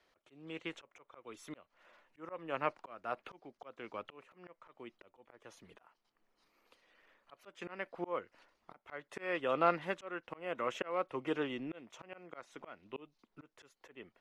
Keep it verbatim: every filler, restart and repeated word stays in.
긴밀히 접촉하고 있으며 유럽연합과 나토 국가들과도 협력하고 있다고 밝혔습니다. 앞서 지난해 구월 발트해 연안 해저를 통해 러시아와 독일을 잇는 천연가스관 노르트스트림